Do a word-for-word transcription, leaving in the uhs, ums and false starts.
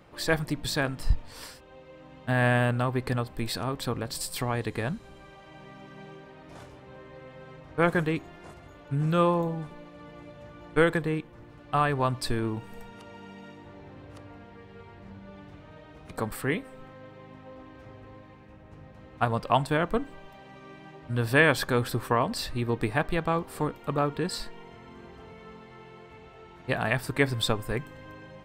seventy percent. And now we cannot peace out, so let's try it again. Burgundy. No. Burgundy. I want to become free. I want Antwerpen. Nevers goes to France. He will be happy about for about this. Yeah, I have to give them something.